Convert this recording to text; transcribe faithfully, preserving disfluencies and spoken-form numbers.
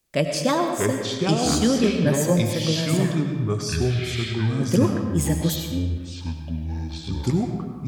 Качался, Качался и щурил на солнце глаза. На солнце глаза. Вдруг из-за кустов Вдруг